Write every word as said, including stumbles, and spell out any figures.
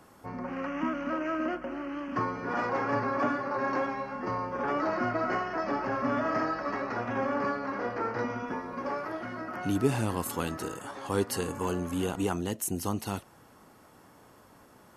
Liebe Hörerfreunde, heute wollen wir, wie am letzten Sonntag,